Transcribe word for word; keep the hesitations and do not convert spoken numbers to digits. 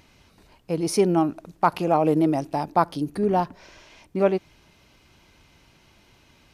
Eli silloin Pakila oli nimeltään Pakin kylä, niin oli